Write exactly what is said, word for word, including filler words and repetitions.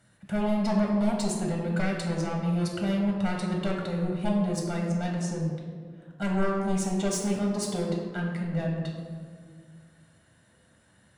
Napoleon did not notice that in regard to his army he was playing the part of a doctor who hinders by his medicine, a role he so justly understood and condemned.